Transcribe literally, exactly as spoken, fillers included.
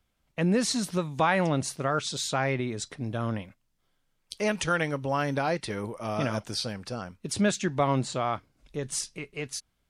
And this is the violence that our society is condoning. And turning a blind eye to uh, you know, at the same time. It's Mister Bonesaw. It's, it, it's